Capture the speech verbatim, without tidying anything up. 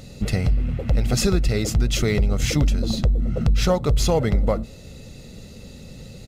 and facilitates the training of shooters. Shock absorbing but